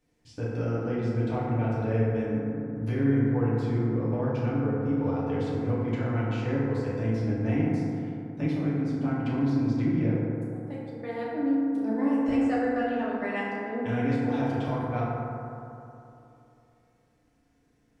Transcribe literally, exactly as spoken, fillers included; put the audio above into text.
that the ladies have been talking about today have been very important to a large number of people out there. So we hope you turn around and share it. We'll say thanks in advance. Thanks for making some time to join us in the studio. Thank you for having me. All right. Thanks, everybody. Have a great afternoon. And I guess we'll have to talk about